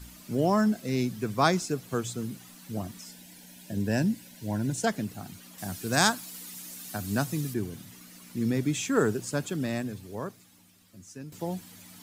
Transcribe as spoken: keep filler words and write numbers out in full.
Warn a divisive person once, and then warn him a second time. After that, have nothing to do with him. You may be sure that such a man is warped and sinful